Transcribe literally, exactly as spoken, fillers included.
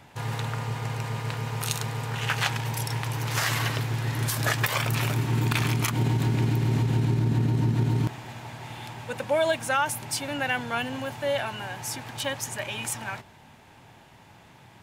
With the Boreal exhaust, the tuning that I'm running with it on the Super Chips is at eighty-seven.